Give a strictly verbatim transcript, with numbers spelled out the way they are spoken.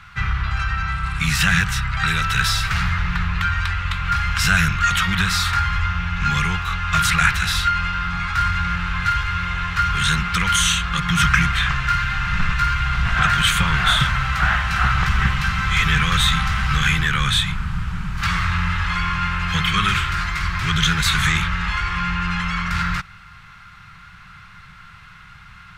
Ik zeg het, like het is. Zeggen het goed is, maar ook het slecht is. We zijn trots op onze club. Op onze fans. Generatie na generatie. Want we er, we er zijn een cv.